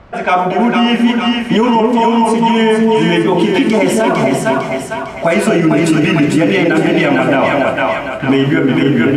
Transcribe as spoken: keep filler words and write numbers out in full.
Ni uniform ukipiga hesabu kwa hizo unit mbili, yani aina mbili ya madawa tumeibiwa milioni